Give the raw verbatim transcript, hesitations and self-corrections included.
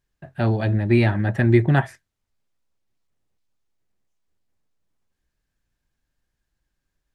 أو أجنبية عامة بيكون أحسن.